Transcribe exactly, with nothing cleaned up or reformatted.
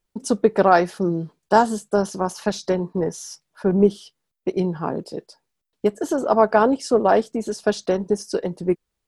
zu begreifen, das ist das, was Verständnis für mich beinhaltet. Jetzt ist es aber gar nicht so leicht, dieses Verständnis zu entwickeln.